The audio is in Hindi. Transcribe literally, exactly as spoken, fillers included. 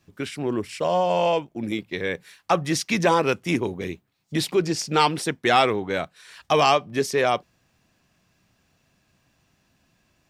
कृष्ण बोलो सब उन्हीं के हैं। अब जिसकी जहां रति हो गई, जिसको जिस नाम से प्यार हो गया, अब आप जैसे आप